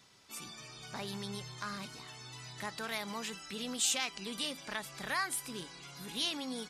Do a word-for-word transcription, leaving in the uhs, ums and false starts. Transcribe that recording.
по имени Ая, которая может перемещать людей в пространстве, времени